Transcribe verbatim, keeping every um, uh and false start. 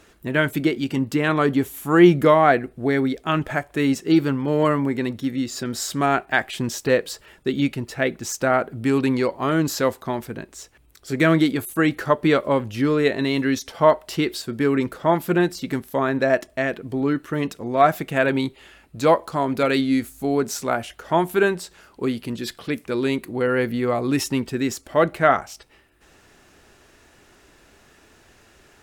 Now, don't forget, you can download your free guide where we unpack these even more, and we're going to give you some smart action steps that you can take to start building your own self-confidence. So go and get your free copy of Julia and Andrew's top tips for building confidence. You can find that at blueprintlifeacademy.com.au forward slash confidence, or you can just click the link wherever you are listening to this podcast.